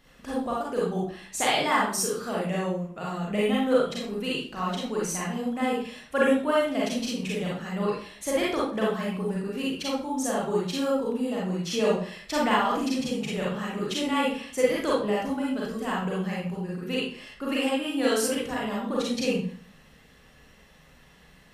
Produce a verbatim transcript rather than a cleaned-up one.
Thông qua các tiểu mục sẽ là một sự khởi đầu uh, đầy năng lượng cho quý vị có trong buổi sáng ngày hôm nay. Và đừng quên là chương trình Chuyển động Hà Nội sẽ tiếp tục đồng hành cùng với quý vị trong khung giờ buổi trưa cũng như là buổi chiều. Trong đó thì chương trình Chuyển động Hà Nội trưa nay sẽ tiếp tục là Thu Minh và Thu Thảo đồng hành cùng với quý vị. Quý vị hãy ghi nhớ số điện thoại nóng của chương trình